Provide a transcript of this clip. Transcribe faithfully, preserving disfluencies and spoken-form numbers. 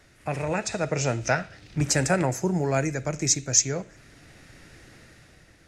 El relat s'ha de presentar mitjançant el formulari de participació